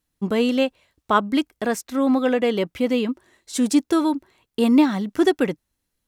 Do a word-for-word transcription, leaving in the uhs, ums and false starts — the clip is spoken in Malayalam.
മുംബൈയിലെ പബ്ലിക് റെസ്റ്റ്റൂമുകളുടെ ലഭ്യതയും ശുചിത്വവും എന്നെ അത്ഭുതപ്പെടു